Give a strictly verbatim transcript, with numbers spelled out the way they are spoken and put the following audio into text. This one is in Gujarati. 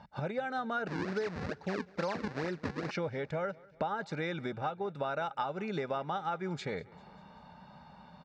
હરિયાણામાં રેલવે માળખું ત્રણ રેલ પ્રદેશો હેઠળ પાંચ રેલ વિભાગો દ્વારા આવરી લેવામાં આવ્યું છે.